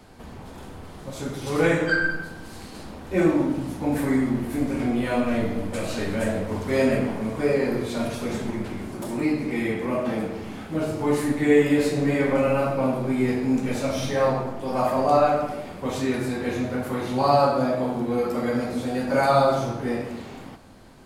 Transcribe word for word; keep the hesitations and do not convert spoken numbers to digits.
senhor Tesoureiro, eu, como foi o fim da reunião, nem pensei bem, por pé, nem por pé, deixar questões políticas e pronto, mas depois fiquei assim meio abananado quando vi a comunicação social toda a falar, você a dizer que a gente foi gelada, com o pagamento sem atraso, que